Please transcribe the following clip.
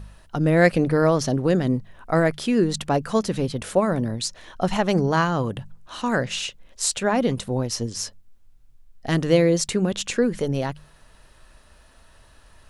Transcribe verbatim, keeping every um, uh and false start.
American girls and women are accused by cultivated foreigners of having loud, harsh, strident voices. And there is too much truth in the act.